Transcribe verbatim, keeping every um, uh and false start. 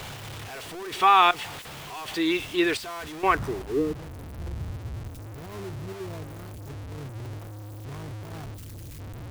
at a forty-five off to e either side you want to.